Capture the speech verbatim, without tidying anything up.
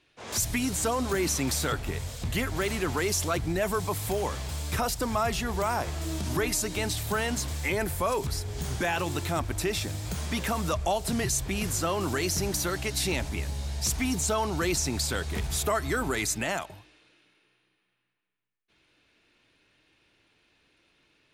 Speed Zone Racing Circuit. Get ready to race like never before. Customize your ride. Race against friends and foes. Battle the competition. Become the ultimate Speed Zone Racing Circuit champion. Speed Zone Racing Circuit. Start your race now.